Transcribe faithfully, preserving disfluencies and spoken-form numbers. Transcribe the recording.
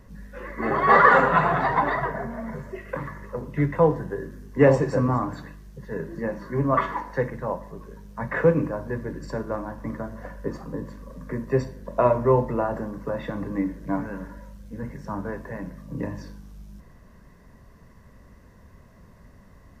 Do you cultivate? Yes, cultivate. It's a mask. It is. Yes, you wouldn't like to take it off, would you? I couldn't. I've lived with it so long. I think I, it's it's just uh, raw blood and flesh underneath. No, really? You make it sound very painful. Yes.